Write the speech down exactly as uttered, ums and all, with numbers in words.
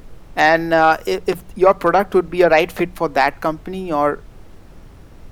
And uh, if, if your product would be a right fit for that company, or